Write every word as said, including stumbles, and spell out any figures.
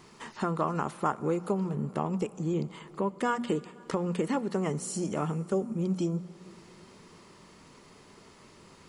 香港立法會公民黨籍議員郭家麒同其他活動人士遊行到緬甸